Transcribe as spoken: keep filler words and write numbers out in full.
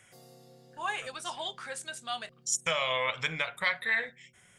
Boy, it was a whole Christmas moment. So the Nutcracker